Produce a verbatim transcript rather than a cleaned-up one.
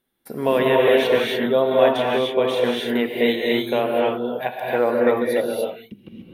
مایل باشیم یا مجبور باشیم که به این کارها احترام بگذاریم.